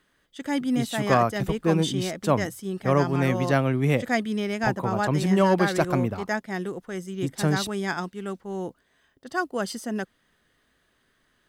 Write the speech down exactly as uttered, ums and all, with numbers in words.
이슈가 계속되는 이 시점 여러분의 위장을 위해 벙커가 점심 영업을 시작합니다. 이천십